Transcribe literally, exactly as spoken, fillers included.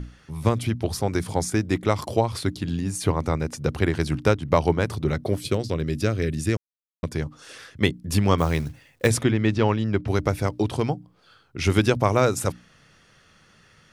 vingt-huit pour cent des Français déclarent croire ce qu'ils lisent sur Internet, d'après les résultats du baromètre de la confiance dans les médias réalisé en deux mille vingt et un. Mais dis-moi Marine, est-ce que les médias en ligne ne pourraient pas faire autrement ? Je veux dire par là, ça...